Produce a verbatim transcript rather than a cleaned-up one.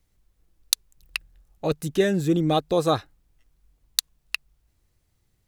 Otiken zuni matosa.